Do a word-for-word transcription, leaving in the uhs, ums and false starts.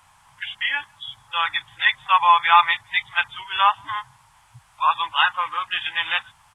gespielt. Da gibt's nichts, aber wir haben hinten nichts mehr zugelassen, was uns einfach wirklich in den letzten